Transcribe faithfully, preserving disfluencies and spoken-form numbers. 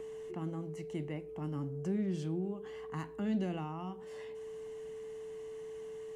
Indépendante du Québec pendant deux jours à un dollar.